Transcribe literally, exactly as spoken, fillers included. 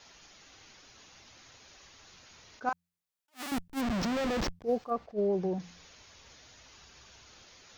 Как делать кока колу?